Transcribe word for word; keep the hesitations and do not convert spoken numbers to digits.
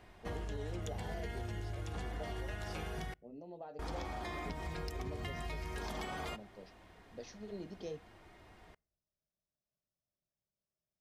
وانما بعد كده بشوف ان دي كانت